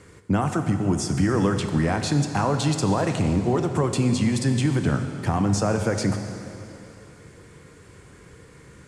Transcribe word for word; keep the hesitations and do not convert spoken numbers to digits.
Not for people with severe allergic reactions, allergies to lidocaine, or the proteins used in Juvederm. Common side effects include